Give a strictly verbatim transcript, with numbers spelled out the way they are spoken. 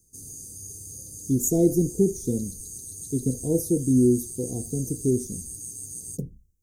Besides encryption, it can also be used for authentication.